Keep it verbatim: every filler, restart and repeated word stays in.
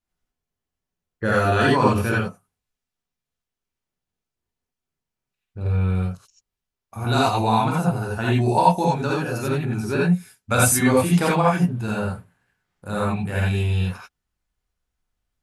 كلعيبة ولا فرق؟ آه لا، هو عامة هيبقوا أقوى من الدوري الأسباني بالنسبة لي، بس بيبقى فيه كام واحد آه آم، يعني